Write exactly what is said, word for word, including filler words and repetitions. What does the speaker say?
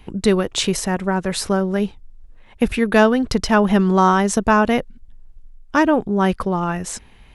Do it, she said rather slowly. If you're going to tell him lies about it, I don't like lies.